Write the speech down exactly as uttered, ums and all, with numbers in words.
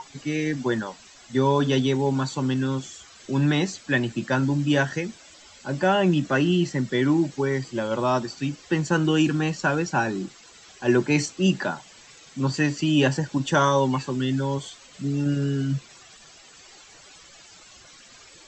Que bueno, yo ya llevo más o menos un mes planificando un viaje. Acá en mi país, en Perú, pues la verdad estoy pensando irme, ¿sabes? Al, a lo que es Ica. No sé si has escuchado más o menos. mm,